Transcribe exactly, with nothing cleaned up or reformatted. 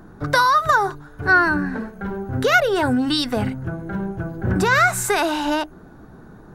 ¡Todo! ¿Qué haría un líder? ¡Ya sé!